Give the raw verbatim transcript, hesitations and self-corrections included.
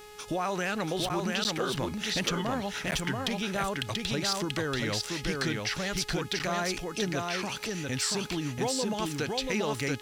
Wild animals Wild wouldn't animals disturb him. Wouldn't disturb and tomorrow, him. after tomorrow, digging out after a digging place, out for burial, place for burial, he could transport he could the guy, in, the truck in the and truck simply roll and him off the tailgate